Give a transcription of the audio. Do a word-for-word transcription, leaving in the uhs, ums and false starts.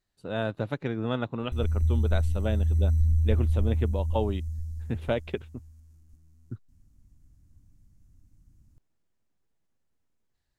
آه، انت فاكر زمان كنا نحضر الكرتون بتاع السبانخ ده، اللي ياكل سبانخ يبقى قوي؟ فاكر؟